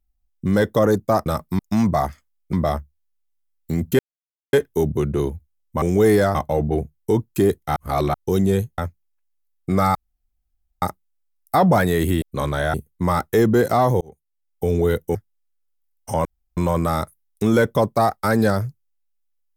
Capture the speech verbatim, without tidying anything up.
mmekọrịta na mba mba nke obodo ma onwe ya ma ọ bụ oke ala onye na-agbanyeghị nọ na ya, ma ebe ahụ onwe ọ nọ na nlekọta anya